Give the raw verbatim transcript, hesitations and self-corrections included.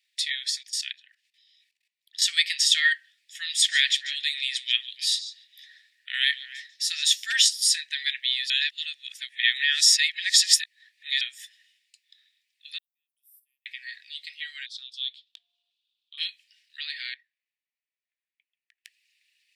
to synthesizer. So we can start from scratch building these wobbles. Alright, so this first synth I'm going to be using is a segment system. And you can hear what it sounds like. Oh, really high.